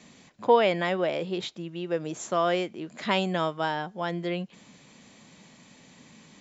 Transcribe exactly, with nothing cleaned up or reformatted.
Koh and I were at H_D_B when we saw it you kind of uh wondering